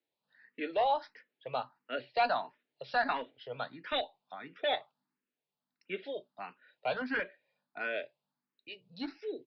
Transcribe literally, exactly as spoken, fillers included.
，he lost 什么？呃 set off， set off 是什么？一套啊，一串，一副啊，反正是呃一一副